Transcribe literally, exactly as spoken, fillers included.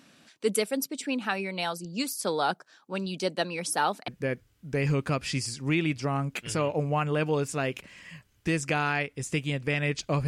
The difference between how your nails used to look when you did them yourself. That they hook up, she's really drunk. Mm-hmm. So on one level, it's like this guy is taking advantage of